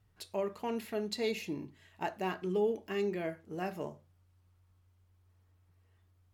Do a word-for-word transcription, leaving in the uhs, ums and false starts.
or confrontation at that low anger level.